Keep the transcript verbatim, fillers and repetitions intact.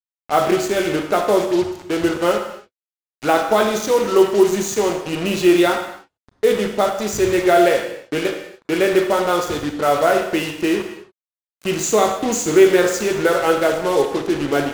à Bruxelles le quatorze août deux mille vingt, la coalition de l'opposition du Nigeria et du Parti sénégalais de l'indépendance et du travail, P I T, qu'ils soient tous remerciés de leur engagement aux côtés du Mali.